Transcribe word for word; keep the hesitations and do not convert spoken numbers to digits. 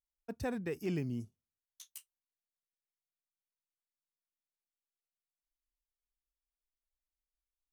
Tabbatar da ilimi.